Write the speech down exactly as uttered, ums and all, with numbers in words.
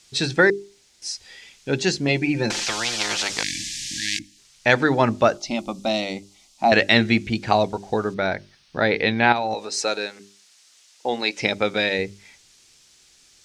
which is very, you know, just maybe even three years ago, everyone but Tampa Bay had an M V P caliber quarterback, right? And now all of a sudden, only Tampa Bay